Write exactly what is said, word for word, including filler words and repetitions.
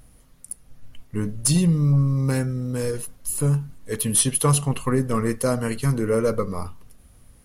Le D-M F est une substance contrôlée dans l'État américain de l'Alabama.